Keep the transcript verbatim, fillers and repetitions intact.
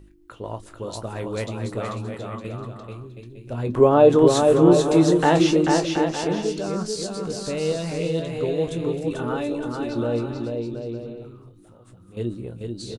Cloth was thy wedding gown, thy bridal's fruit is ashes, ashes, dust. The fair-haired daughter of the isles is laid, millions.